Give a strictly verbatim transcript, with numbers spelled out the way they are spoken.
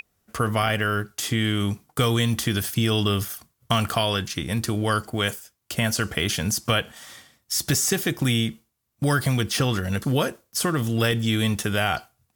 provider to go into the field of oncology and to work with cancer patients, but specifically working with children. What sort of led you into that